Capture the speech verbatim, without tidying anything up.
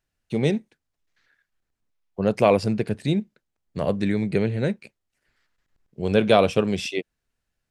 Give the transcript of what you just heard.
يومين، ونطلع على سانت كاترين، نقضي اليوم الجميل هناك، ونرجع على شرم الشيخ.